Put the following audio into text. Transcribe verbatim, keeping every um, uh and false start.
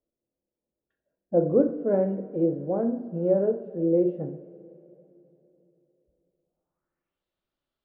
A good friend is one's nearest relation.